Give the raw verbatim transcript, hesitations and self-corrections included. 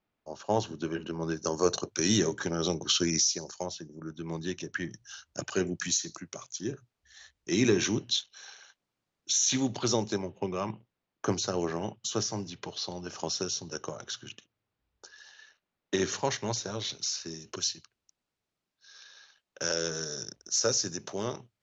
en France, vous devez le demander dans votre pays. Il n'y a aucune raison que vous soyez ici en France et que vous le demandiez, qu'après vous ne puissiez plus partir. Et il ajoute, si vous présentez mon programme comme ça aux gens, soixante-dix pour cent des Français sont d'accord avec ce que je dis. Et franchement, Serge, c'est possible. Euh, ça, c'est des points